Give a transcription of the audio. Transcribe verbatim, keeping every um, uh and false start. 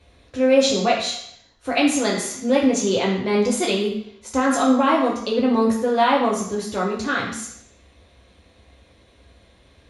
duration which, for insolence, malignity, and mendacity, stands unrivaled even amongst the libels of those stormy times.